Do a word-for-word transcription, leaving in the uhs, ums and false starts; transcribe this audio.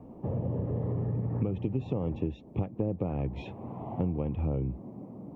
Most of the scientists packed their bags and went home.